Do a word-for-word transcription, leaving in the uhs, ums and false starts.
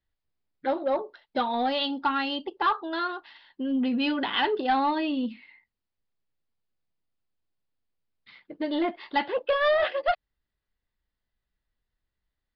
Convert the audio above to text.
Đúng đúng, trời ơi em coi TikTok nó review đã lắm chị ơi. Là, là thích á.